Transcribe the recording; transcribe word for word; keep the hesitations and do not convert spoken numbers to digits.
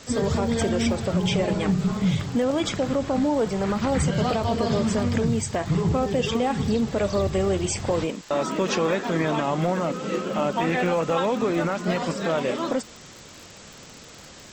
акції до шостого червня. Невеличка група молоді намагалася потрапити до центру міста, проте шлях їм перегородили військові. сто чоловік, примерно, ОМОНа перекрило дорогу і нас не пускали.